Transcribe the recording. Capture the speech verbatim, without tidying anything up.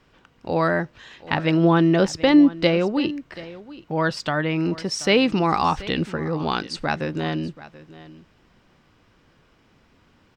or having one no-spend day a week, or starting to save more often for your wants rather than